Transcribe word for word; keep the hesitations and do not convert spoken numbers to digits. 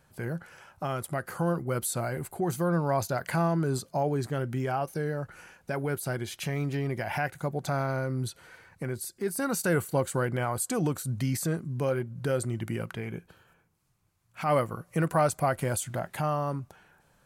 there. Uh, it's my current website. Of course, vernon ross dot com is always going to be out there. That website is changing. It got hacked a couple times, and it's it's in a state of flux right now. It still looks decent, but it does need to be updated. However, enterprise podcaster dot com,